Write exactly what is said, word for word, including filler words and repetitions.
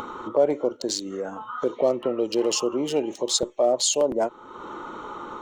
Un po' di cortesia, per quanto un leggero sorriso gli fosse apparso agli angoli.